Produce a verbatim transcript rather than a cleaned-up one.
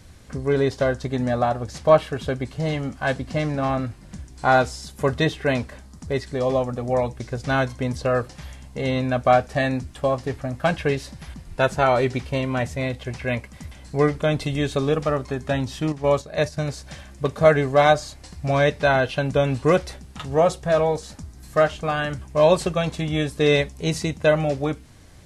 really started to give me a lot of exposure. So I became I became known as for this drink basically all over the world, because now it's being served in about ten, twelve different countries. That's how it became my signature drink. We're going to use a little bit of the Dainshu Rose Essence, Bacardi Ras, Moet Chandon Brut, rose petals, fresh lime. We're also going to use the Easy Thermal Whip